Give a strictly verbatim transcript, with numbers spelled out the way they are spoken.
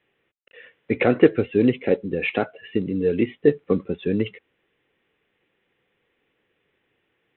Bekannte Persönlichkeiten der Stadt sind in der Liste von Persönlichkeiten